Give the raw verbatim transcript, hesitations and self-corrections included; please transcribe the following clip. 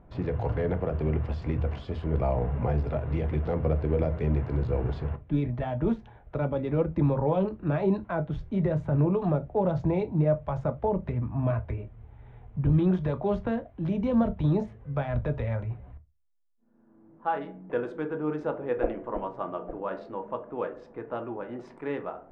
Se a coordenação para também facilita o processo mais diaflitam para também atender nas obras. Tuir dados, trabalhador Timor-Roang nain atus ida sanulu mak orasne nia pasaporte mate. Domingos da Costa, Lídia Martins, Bayer T T L. Hai, telespectadores atau hedan informasi aktuais no faktuais, kita lupa inscreva